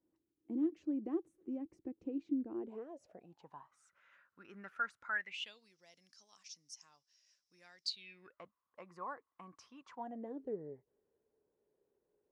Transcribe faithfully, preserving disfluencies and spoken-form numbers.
And actually, that's the expectation God has for each of us. We, in the first part of the show, we read in Colossians how we are to exhort and teach one another.